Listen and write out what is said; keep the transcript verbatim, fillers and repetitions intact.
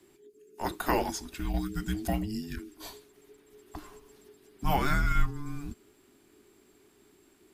a casa, ci siamo sentiti in famiglia. No, ehm...